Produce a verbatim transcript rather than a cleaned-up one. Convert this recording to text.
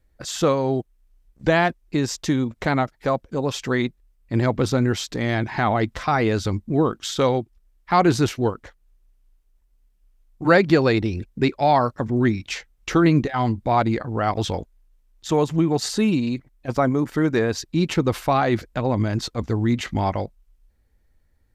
So that is to kind of help illustrate and help us understand how a chiasm works. So how does this work? Regulating the R of reach, turning down body arousal. So as we will see, as I move through this, each of the five elements of the reach model